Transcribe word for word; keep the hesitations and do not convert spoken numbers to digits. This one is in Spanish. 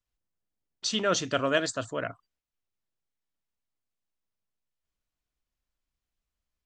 Sí, no, si te rodean estás fuera.